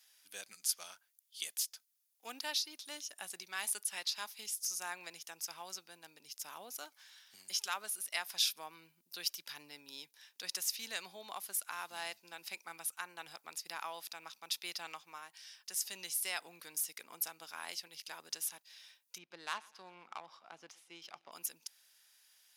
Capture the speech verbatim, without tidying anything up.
werden, und zwar jetzt. Unterschiedlich. Also die meiste Zeit schaffe ich es zu sagen, wenn ich dann zu Hause bin, dann bin ich zu Hause. Mhm. Ich glaube, es ist eher verschwommen durch die Pandemie. Durch das viele im Homeoffice arbeiten, dann fängt man was an, dann hört man es wieder auf, dann macht man später nochmal. Das finde ich sehr ungünstig in unserem Bereich und ich glaube, das hat die Belastung auch, also das sehe ich auch bei uns im